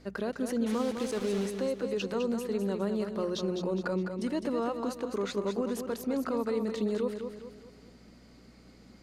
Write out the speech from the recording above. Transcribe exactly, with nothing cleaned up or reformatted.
Неоднократно занимала призовые места и побеждала на соревнованиях по лыжным гонкам. девятого августа прошлого года спортсменка во время тренировки